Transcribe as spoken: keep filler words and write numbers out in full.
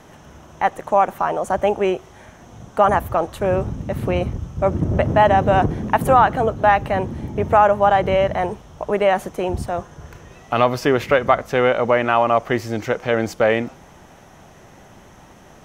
at the quarterfinals. I think we gonna have gone through if we were a bit better, but after all I can look back and be proud of what I did and what we did as a team. So. And obviously we're straight back to it away now on our pre-season trip here in Spain.